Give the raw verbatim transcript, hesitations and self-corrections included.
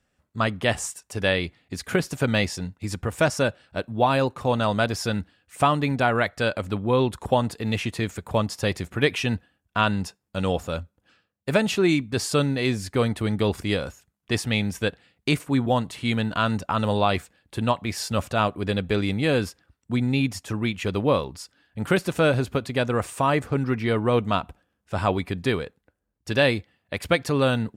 My guest today is Christopher Mason. He's a professor at Weill Cornell Medicine, founding director of the World Quant Initiative for Quantitative Prediction, and an author. Eventually, the sun is going to engulf the Earth. This means that if we want human and animal life to not be snuffed out within a billion years, we need to reach other worlds. And Christopher has put together a five hundred year roadmap for how we could do it. Today, expect to learn